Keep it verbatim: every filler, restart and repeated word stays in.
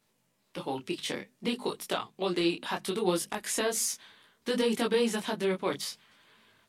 the whole picture. They could, ta. All they had to do was access the database that had the reports.